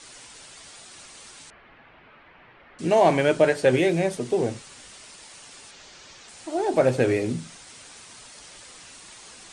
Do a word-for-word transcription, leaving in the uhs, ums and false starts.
No, a mí me parece bien eso, tú ves. A mí me parece bien.